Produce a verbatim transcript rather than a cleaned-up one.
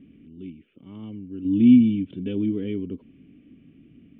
Relief. I'm relieved that we were able to